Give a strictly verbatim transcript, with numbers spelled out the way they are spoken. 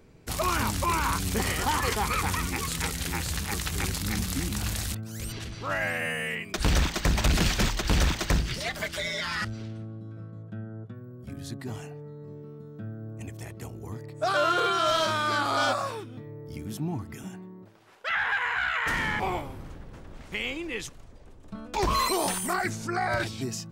Fire! Fire! Brains! Use a gun. And if that don't work, ah! Use more gun. Ah! Pain is... My flesh! This